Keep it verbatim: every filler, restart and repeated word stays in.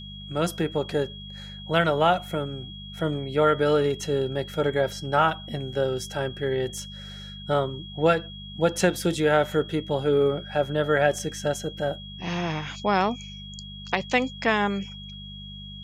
most people could learn a lot from from your ability to make photographs not in those time periods. Um, what what tips would you have for people who have never had success at that? Uh, well, I think um,